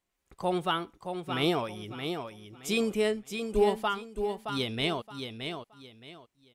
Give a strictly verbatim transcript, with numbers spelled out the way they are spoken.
空方空方没有赢没有赢，今天今天多方多方也没有也没有也没有也。